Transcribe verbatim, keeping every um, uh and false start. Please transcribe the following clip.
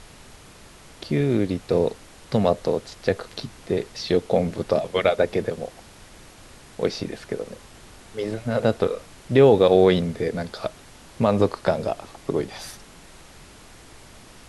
きゅうりとトマトをちっちゃく切って塩昆布と油だけでも美味しいですけどね。水菜だと量が多いんでなんか満足感がすごいです。